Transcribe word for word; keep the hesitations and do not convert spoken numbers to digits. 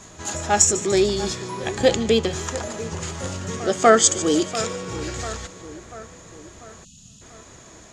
possibly, I couldn't be the, the first week.